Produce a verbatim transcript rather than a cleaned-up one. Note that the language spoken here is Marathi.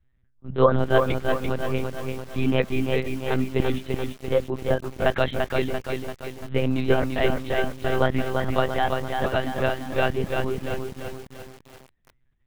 दोन हजार एकोणीस मध्ये तिने तिने अनफिनिश्ड पुस्तक प्रकाशित केले, जे न्यूयॉर्क टाइम्सच्या सर्वाधिक वाचलेल्या पुस्तकांच्या यादीत होते.